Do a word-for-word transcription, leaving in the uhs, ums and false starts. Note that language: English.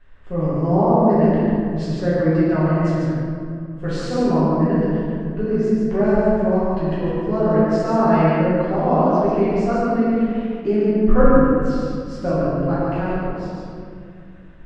For a long minute, Missus Gregory did not answer him. For so long a minute that Billy's breath dropped into a fluttering sigh, and her cause became suddenly impertinence, spelled in black capitals.